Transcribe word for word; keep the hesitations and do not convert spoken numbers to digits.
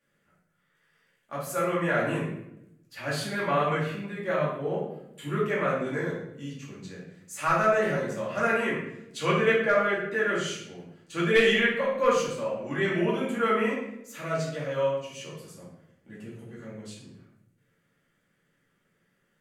압살롬이 아닌 자신의 마음을 힘들게 하고 두렵게 만드는 이 존재, 사단을 향해서 하나님, 저들의 뺨을 때려주시고 저들의 이를 꺾어주셔서 우리의 모든 두려움이 사라지게 하여 주시옵소서, 이렇게 고백한 것입니다.